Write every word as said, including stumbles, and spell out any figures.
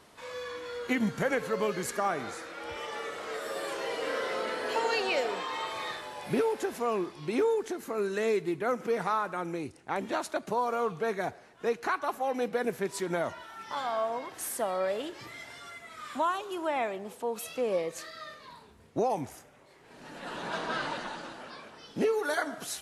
Impenetrable disguise. Who are you? Beautiful, beautiful lady, don't be hard on me. I'm just a poor old beggar. They cut off all my benefits, you know. Oh, sorry. Why are you wearing a false beard? Warmth. New lamps.